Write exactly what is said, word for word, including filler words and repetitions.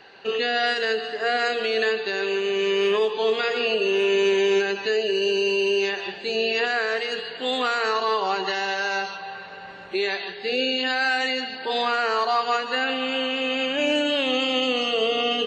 كانت آمنة مطمئنة يأتيها رزقها رغدا يأتيها رزقها رغدا من